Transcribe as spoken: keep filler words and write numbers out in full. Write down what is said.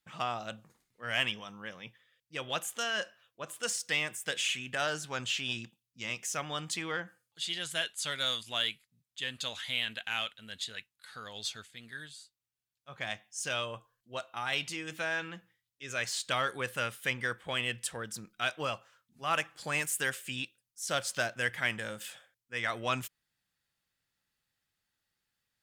Hod, or anyone really. Yeah, what's the what's the stance that she does when she yanks someone to her? She does that sort of like gentle hand out, and then she like curls her fingers. Okay, so what I do then is I start with a finger pointed towards, uh, well, Lodic plants their feet such that they're kind of, they got one